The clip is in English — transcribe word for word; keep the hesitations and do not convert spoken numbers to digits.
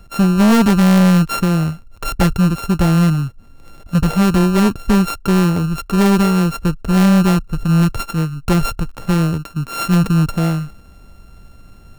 So Roy began in his chair, expecting to see Diana, and behold a white-faced girl whose great eyes were blamed up with a mixture of desperate courage and shrinking terror.